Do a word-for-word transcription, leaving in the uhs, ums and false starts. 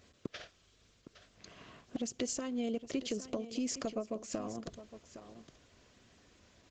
расписание электричек с балтийского вокзала